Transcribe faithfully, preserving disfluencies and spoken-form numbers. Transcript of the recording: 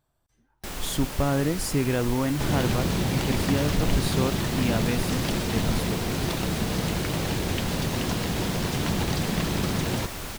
Su padre se graduó en Harvard, ejercía de profesor y a veces de pastor.